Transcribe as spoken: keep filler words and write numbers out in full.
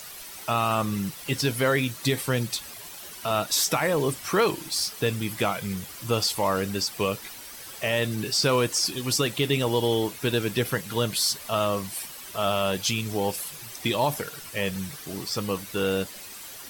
um, it's a very different uh, style of prose than we've gotten thus far in this book. And so it's it was like getting a little bit of a different glimpse of uh, Gene Wolfe, the author, and some of the